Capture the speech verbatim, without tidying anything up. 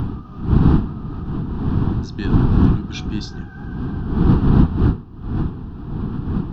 сбер ты любишь песни